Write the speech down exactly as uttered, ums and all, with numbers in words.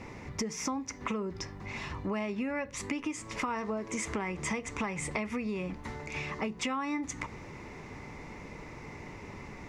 de Saint-Cloud, where Europe's biggest firework display takes place every year. A giant